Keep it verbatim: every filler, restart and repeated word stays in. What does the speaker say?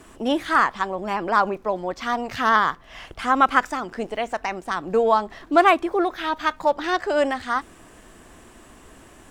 นี่ค่ะทางโรงแรมเรามีโปรโมชั่นค่ะถ้ามาพักสามคืนจะได้สแตมป์สามดวงเมื่อไหร่ที่คุณลูกค้าพักครบห้าคืนนะคะ